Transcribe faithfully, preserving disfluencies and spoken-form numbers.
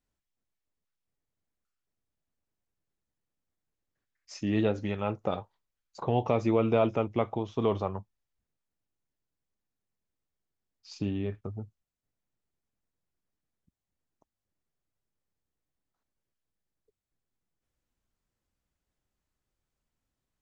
Sí, ella es bien alta. Es como casi igual de alta al Flaco Solórzano. Sí, entonces.